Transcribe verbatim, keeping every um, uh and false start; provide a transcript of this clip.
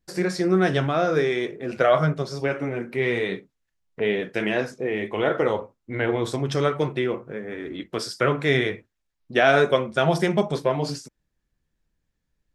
estoy haciendo una llamada de el trabajo, entonces voy a tener que eh, terminar de eh, colgar, pero me gustó mucho hablar contigo eh, y pues espero que ya cuando tengamos tiempo, pues vamos